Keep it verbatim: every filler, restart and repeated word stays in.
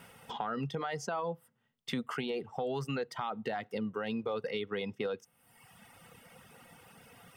harm to myself to create holes in the top deck and bring both Avery and Felix.